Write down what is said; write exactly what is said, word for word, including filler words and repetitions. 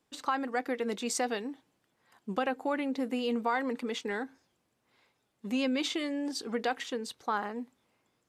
first climate record in the G seven, but according to the Environment Commissioner, the emissions reductions plan